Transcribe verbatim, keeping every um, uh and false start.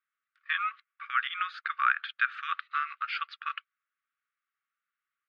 In Paulinus geweiht, der fortan als Schutzpatron.